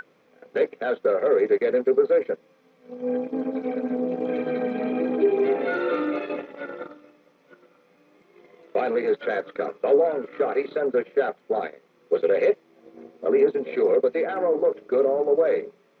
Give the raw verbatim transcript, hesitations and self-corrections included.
Dick has to hurry to get into position. Finally, his chance comes. A long shot. He sends a shaft flying. Was it a hit? Well, he isn't sure, but the arrow looked good all the way.